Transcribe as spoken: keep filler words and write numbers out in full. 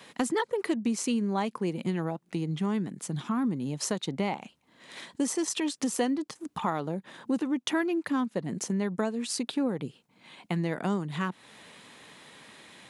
as nothing could be seen likely to interrupt the enjoyments and harmony of such a day. The sisters descended to the parlor with a returning confidence in their brother's security and their own happiness.